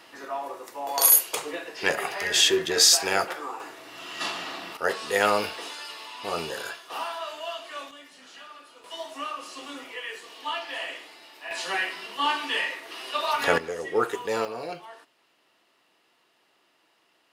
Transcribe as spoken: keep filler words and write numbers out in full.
Now, it should just snap right down on there. Kind of got to work it down on.